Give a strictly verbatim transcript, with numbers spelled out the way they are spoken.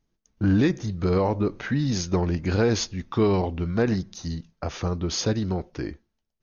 Lady Bird puise dans les graisses du corps de Maliki afin de s'alimenter.